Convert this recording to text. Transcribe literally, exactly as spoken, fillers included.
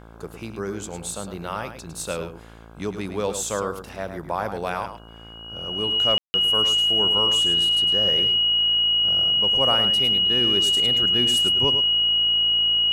of Hebrews on Sunday night, and so you'll be well served to have your Bible out. Uh, we'll cover the first four verses today, uh, but what I intend to do is to introduce the book